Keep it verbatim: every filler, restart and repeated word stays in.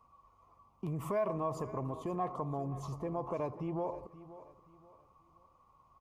Inferno se promociona como un sistema operativo